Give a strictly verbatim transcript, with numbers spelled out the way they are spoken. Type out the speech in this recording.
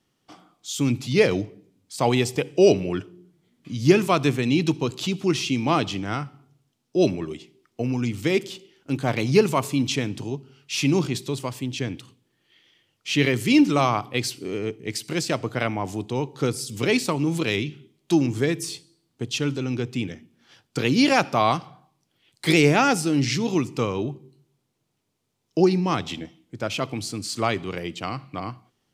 sunt eu sau este omul, el va deveni după chipul și imaginea omului. Omului vechi, în care el va fi în centru și nu Hristos va fi în centru. Și revin la expresia pe care am avut-o, că vrei sau nu vrei, tu înveți pe cel de lângă tine. Trăirea ta creează în jurul tău o imagine. Uite, așa cum sunt slide-uri aici, da?